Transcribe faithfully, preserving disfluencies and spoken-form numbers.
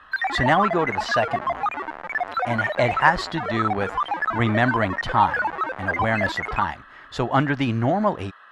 So now we go to the second one, and it has to do with remembering time and awareness of time. So under the normal eight